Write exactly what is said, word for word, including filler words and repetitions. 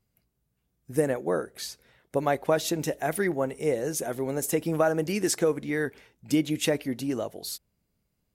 then it works. But my question to everyone is, everyone that's taking vitamin D this COVID year, did you check your D levels?